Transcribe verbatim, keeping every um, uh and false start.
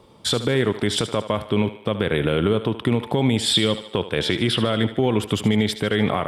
Beirutissa tapahtunutta verilöylyä tutkinut komissio totesi Israelin puolustusministerin